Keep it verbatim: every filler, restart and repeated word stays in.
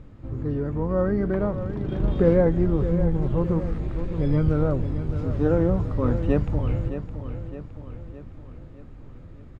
Porque yo me pongo a ver y espera, esperé aquí los hijos con nosotros peleando el agua. Prefiero yo con el tiempo, con el tiempo.